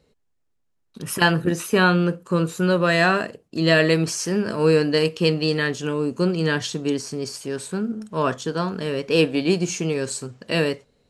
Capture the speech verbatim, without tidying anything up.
Sen Hristiyanlık konusunda bayağı ilerlemişsin. O yönde kendi inancına uygun inançlı birisini istiyorsun. O açıdan evet evliliği düşünüyorsun. Evet.